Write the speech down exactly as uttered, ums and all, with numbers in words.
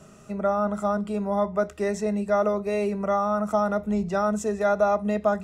इमरान खान की मोहब्बत कैसे निकालोगे? इमरान खान अपनी जान से ज़्यादा अपने पाकिस्तान